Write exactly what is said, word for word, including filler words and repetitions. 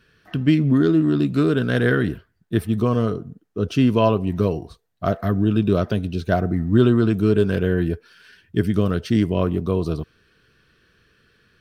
to be really, really good in that area if you're going to achieve all of your goals. I, I really do. I think you just got to be really, really good in that area if you're going to achieve all your goals as a